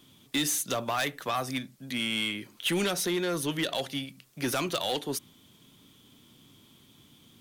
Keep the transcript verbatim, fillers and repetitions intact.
ist dabei quasi die Tuner-Szene sowie auch die gesamte Autos